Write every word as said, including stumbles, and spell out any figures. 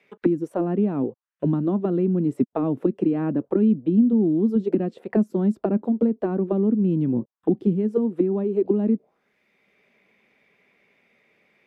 Piso salarial. Uma nova lei municipal foi criada proibindo o uso de gratificações para completar o valor mínimo, o que resolveu a irregularidade.